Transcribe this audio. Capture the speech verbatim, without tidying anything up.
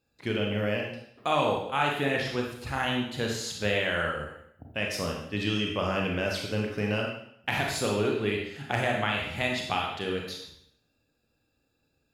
Good on your end? Oh, I finished with time to spare. Excellent. Did you leave behind a mess for them to clean up? Absolutely. I had my henchbot do it.